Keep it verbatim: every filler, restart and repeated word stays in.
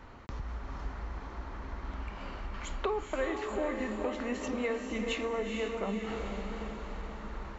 что происходит после смерти человека